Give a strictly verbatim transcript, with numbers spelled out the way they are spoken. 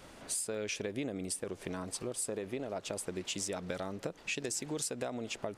să-și revină Ministerul Finanțelor, să revină la această decizie aberantă și, desigur, să dea municipalității